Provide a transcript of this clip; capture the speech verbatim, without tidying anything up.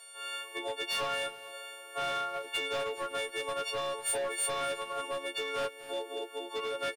All the time. I'll do that over maybe when it's all forty-five, and I'm gonna do that.